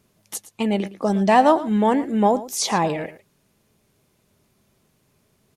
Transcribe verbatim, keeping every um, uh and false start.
En el condado Monmouthshire.